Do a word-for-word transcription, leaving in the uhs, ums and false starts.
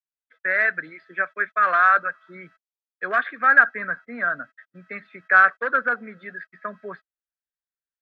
febre, isso já foi falado aqui. Eu acho que vale a pena, sim, Ana, intensificar todas as medidas que são possíveis